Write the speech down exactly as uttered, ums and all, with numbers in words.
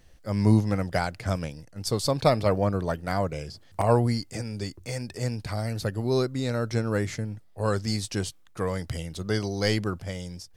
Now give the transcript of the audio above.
a movement of God coming. And so sometimes I wonder, like nowadays, are we in the end, end times? Like, will it be in our generation, or are these just growing pains? Are they the labor pains